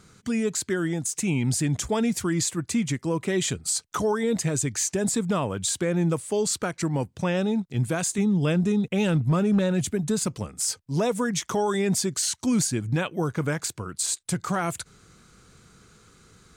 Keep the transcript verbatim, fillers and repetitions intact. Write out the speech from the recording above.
Experienced teams in twenty-three strategic locations. Corient has extensive knowledge spanning the full spectrum of planning, investing, lending, and money management disciplines. Leverage Corient's exclusive network of experts to craft